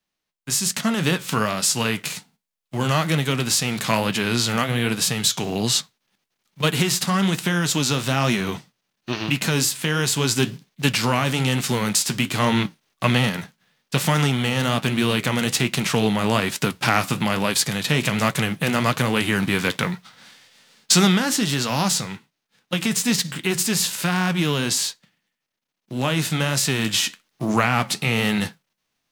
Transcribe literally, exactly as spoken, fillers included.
this is kind of it for us. Like, we're not going to go to the same colleges. We're not going to go to the same schools. But his time with Ferris was of value mm-hmm. because Ferris was the, the driving influence to become a man, to finally man up and be like, I'm going to take control of my life. The path of my life's going to take. I'm not going to, and I'm not going to lay here and be a victim. So the message is awesome. Like, it's this, it's this fabulous life message wrapped in